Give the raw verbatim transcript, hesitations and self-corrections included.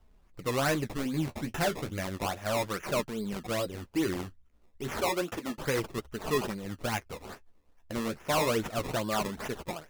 But the line between these two types of man-bot, however Sheldranian draw it in theory, is seldom to be traced with precision in practice, and in what follows I shall not insist on it.